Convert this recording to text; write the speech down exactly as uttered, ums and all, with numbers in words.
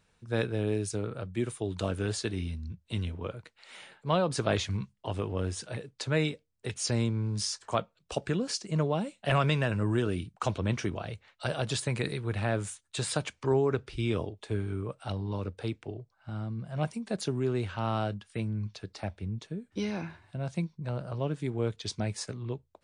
There, there is a, a beautiful diversity in, in your work. My observation of it was, uh, to me, it seems quite populist in a way. And I mean that in a really complimentary way. I, I just think it would have just such broad appeal to a lot of people. Um, and I think that's a really hard thing to tap into. Yeah. And I think a lot of your work just makes it look